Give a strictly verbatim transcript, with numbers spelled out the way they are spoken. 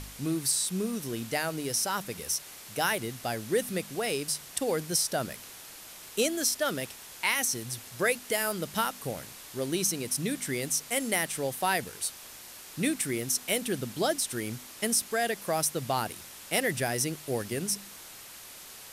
moves smoothly down the esophagus, guided by rhythmic waves toward the stomach. In the stomach, acids break down the popcorn, releasing its nutrients and natural fibers. Nutrients enter the bloodstream and spread across the body, energizing organs